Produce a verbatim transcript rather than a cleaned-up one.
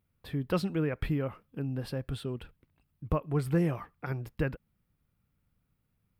who doesn't really appear in this episode, but was there and did